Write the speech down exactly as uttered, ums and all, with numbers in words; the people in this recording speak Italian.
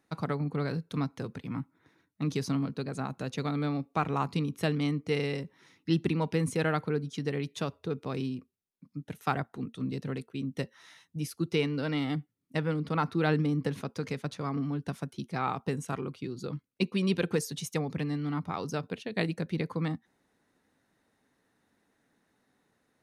D'accordo con quello che ha detto Matteo prima. Anch'io sono molto gasata, cioè quando abbiamo parlato inizialmente il primo pensiero era quello di chiudere Ricciotto e poi per fare appunto un dietro le quinte discutendone è venuto naturalmente il fatto che facevamo molta fatica a pensarlo chiuso e quindi per questo ci stiamo prendendo una pausa per cercare di capire come